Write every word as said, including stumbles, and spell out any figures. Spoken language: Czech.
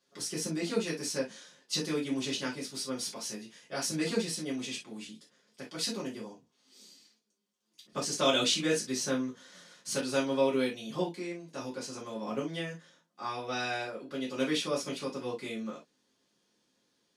Prostě jsem věděl, že ty, se, že ty lidi můžeš nějakým způsobem spasit. Já jsem věděl, že si mě můžeš použít. Tak proč se to nedělo? Pak se stala další věc, kdy jsem se zamiloval do jedné holky, ta holka se zamilovala do mě, ale úplně to nevyšlo a skončilo to velkým